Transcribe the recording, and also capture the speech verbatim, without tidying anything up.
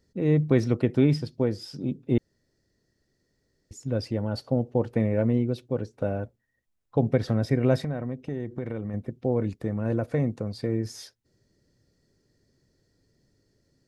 Eh, pues lo que tú dices, pues y- eh, lo hacía más como por tener amigos, por estar con personas y relacionarme, que pues realmente por el tema de la fe. Entonces,